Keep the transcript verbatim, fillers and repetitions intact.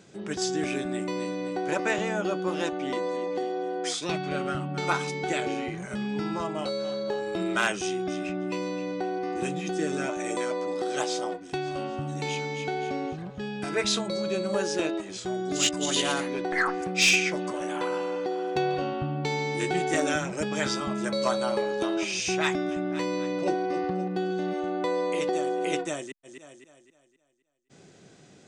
Petit déjeuner. Préparer un repas rapide. Simplement partager un moment magique. Le Nutella est là pour rassembler les gens. Avec son goût de noisette et son goût incroyable de chocolat. Le Nutella représente le bonheur dans chaque pot étalé.